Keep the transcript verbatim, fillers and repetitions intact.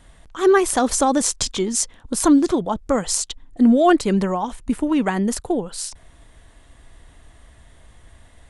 I myself saw the stitches with some little what burst, and warned him thereof before we ran this course.